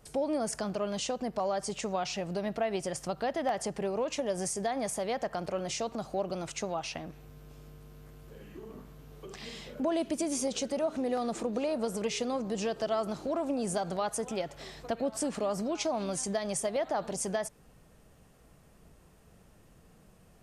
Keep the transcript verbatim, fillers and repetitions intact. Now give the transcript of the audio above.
Исполнилось в контрольно-счетной палате Чувашии. В Доме правительства к этой дате приурочили заседание Совета контрольно-счетных органов Чувашии. Более пятидесяти четырёх миллионов рублей возвращено в бюджеты разных уровней за двадцать лет. Такую цифру озвучила на заседании Совета председатель